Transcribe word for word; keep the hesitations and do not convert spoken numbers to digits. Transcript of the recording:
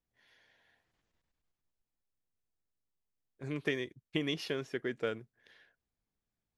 Não tem nem, tem nem chance, coitado.